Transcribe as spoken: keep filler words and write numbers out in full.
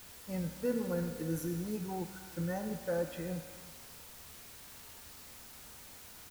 In Finland, it is illegal to manufacture